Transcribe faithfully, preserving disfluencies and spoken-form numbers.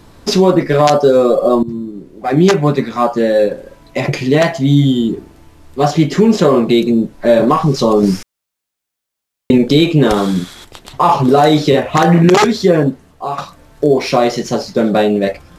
Es wurde gerade, ähm, bei mir wurde gerade erklärt, wie, was wir tun sollen gegen, äh, machen sollen. Den Gegnern. Ach, Leiche, Hallöchen. Ach, oh Scheiße, jetzt hast du dein Bein weg.